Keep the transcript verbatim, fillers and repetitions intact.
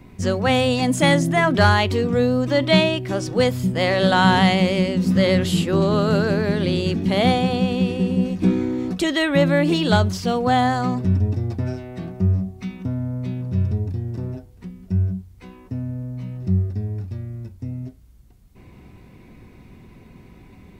away and says they'll die to rue the day, 'cause with their lives they'll surely pay to the river he loved so well.